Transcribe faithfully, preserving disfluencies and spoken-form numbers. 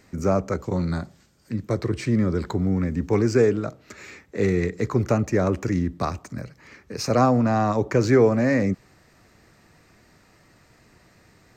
con il patrocinio del comune di Polesella e, e con tanti altri partner. Sarà una occasione